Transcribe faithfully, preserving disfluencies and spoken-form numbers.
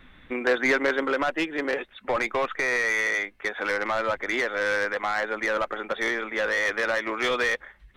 dels dies més emblemàtics i més bonicos que, que celebrem a les vaqueries. Eh, demà és el dia de la presentació i és el dia de, de la il·lusió de,